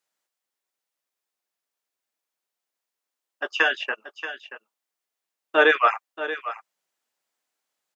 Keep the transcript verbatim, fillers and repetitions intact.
अच्छा, अच्छा, अच्छा, अच्छा। अरे वाह! अरे वाह!